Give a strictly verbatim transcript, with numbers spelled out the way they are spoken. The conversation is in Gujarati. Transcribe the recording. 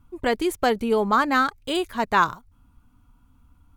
પ્રતિસ્પર્ધીઓમાંના એક હતા.